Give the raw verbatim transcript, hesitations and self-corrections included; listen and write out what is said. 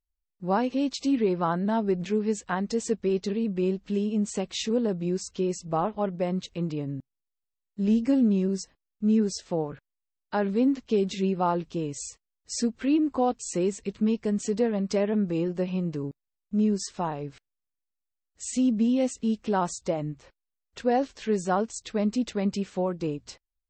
Y H D Revanna withdrew his anticipatory bail plea in sexual abuse case. Bar or bench. Indian Legal News, News four. Arvind Kejriwal case. Supreme Court says it may consider interim bail. The Hindu. News five. C B S E Class tenth, twelfth Results twenty twenty-four date.